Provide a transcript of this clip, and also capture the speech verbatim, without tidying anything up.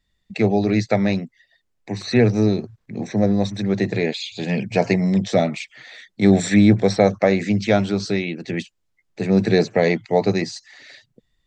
que eu valorizo também por ser de. O filme é de mil novecentos e noventa e três, ou seja, já tem muitos anos. Eu vi o passado para aí vinte anos eu saí, de ter visto dois mil e treze para aí por volta disso.